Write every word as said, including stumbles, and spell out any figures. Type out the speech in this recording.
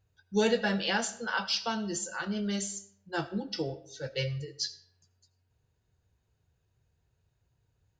wurde beim ersten Abspann des Animes Naruto verwendet.